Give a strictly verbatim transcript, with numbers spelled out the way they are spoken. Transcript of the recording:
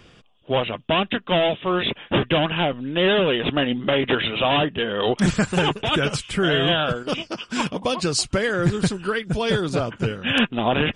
was a bunch of golfers who don't have nearly as many majors as I do. A bunch That's of true. Spares. A bunch of spares. There's some great players out there. Not as